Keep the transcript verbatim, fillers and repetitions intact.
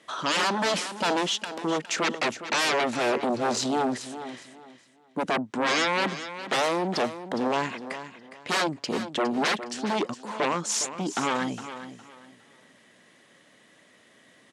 calmly finished portrait of Oliver in his youth, with a broad band of black painted directly across the eye.